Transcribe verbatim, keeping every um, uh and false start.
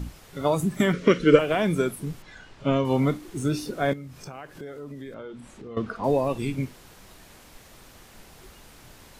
rausnehmen und wieder reinsetzen. Äh, womit sich ein Tag, der irgendwie als äh, grauer Regen